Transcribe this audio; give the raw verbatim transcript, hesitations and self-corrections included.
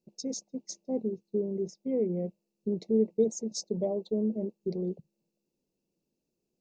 Artistic studies during this period included visits to Belgium and Italy.